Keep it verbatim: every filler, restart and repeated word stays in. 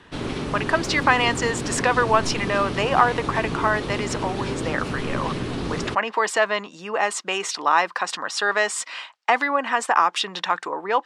When it comes to your finances, Discover wants you to know they are the credit card that is always there for you. With twenty-four seven U S-based live customer service, everyone has the option to talk to a real